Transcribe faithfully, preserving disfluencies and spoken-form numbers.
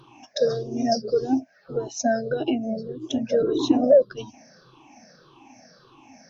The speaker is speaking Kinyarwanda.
turabihagura ugasanga ibintu tubyubatseho akavuyo